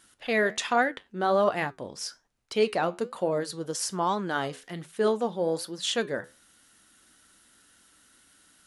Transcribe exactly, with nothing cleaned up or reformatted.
Pare tart, mellow apples. Take out the cores with a small knife and fill the holes with sugar.